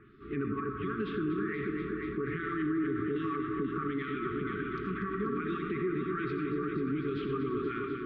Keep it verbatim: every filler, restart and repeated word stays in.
In a bipartisan way, would Harry Reid have blocked from coming out of the Senate? I'd like to hear the president working with us on those aspects.